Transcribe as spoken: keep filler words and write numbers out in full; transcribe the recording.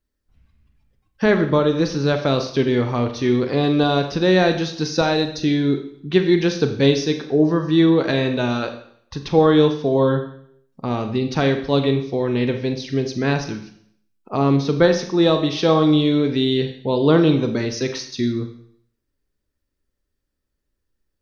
Hey everybody, this is F L Studio How To, and uh, today I just decided to give you just a basic overview and uh, tutorial for uh, the entire plugin for Native Instruments Massive. Um, so basically I'll be showing you the, well, learning the basics to